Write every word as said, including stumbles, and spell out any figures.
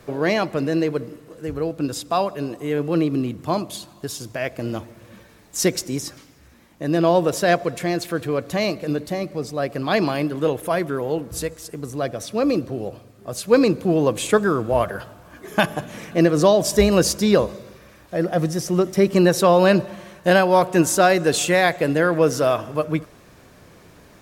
ramp, and then they would they would open the spout, and it wouldn't even need pumps. This is back in the sixties. And then all the sap would transfer to a tank, and the tank was like, in my mind, a little five-year-old, six, it was like a swimming pool, a swimming pool of sugar water. And it was all stainless steel. I, I was just look, taking this all in. Then I walked inside the shack, and there was a, what we